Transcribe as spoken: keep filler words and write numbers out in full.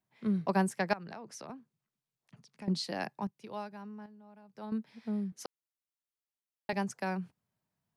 Mm. Och ganska gamla också. Kanske åttio år gammal, några av dem. Mm. Så det är ganska